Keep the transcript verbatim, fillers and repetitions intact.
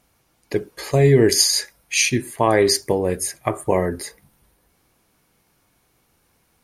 The player's she fires bullets upward.